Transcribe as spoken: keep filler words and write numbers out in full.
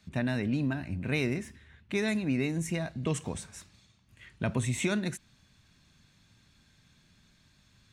Quintana de Lima en redes, queda en evidencia dos cosas. La posición